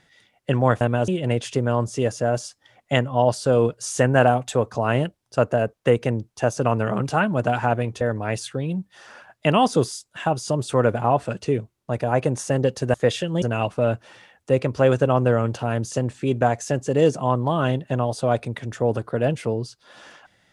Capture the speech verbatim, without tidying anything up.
and more as in H T M L and C S S, and also send that out to a client so that they can test it on their own time without having to share my screen, and also have some sort of alpha too. Like I can send it to them efficiently as an alpha. They can play with it on their own time, send feedback since it is online, and also I can control the credentials.